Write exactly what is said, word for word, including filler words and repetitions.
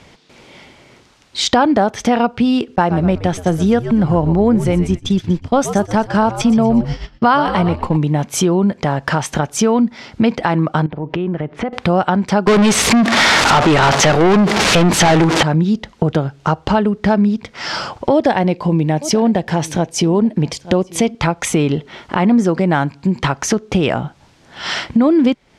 Standardtherapie beim metastasierten hormonsensitiven Prostatakarzinom war eine Kombination der Kastration mit einem Androgenrezeptorantagonisten, Abiraterone, Enzalutamid oder Apalutamid, oder eine Kombination der Kastration mit Docetaxel, einem sogenannten Taxoter. Nun wird